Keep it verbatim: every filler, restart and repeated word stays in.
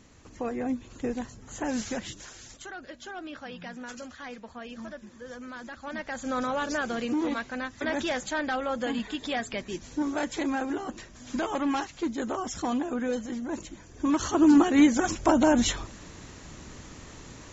پایان میتونه سر جاشت. چرا چرا میخوایی که از مردم خیر بخوایی؟ خودت در خانه کس نانآور نداریم کمک کنه؟ کی از چند اولاد داری؟ کی کی از کتید؟ بچه اولاد دار مرد که جدا از خانه و روزش بچه. من خانم مریض است پدرشون.